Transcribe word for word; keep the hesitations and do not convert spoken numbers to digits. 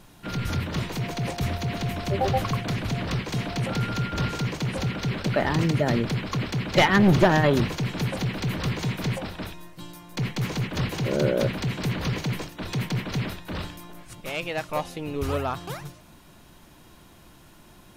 Kayak anjay. Kayak anjay. Uh. Oke, kita closing dulu lah.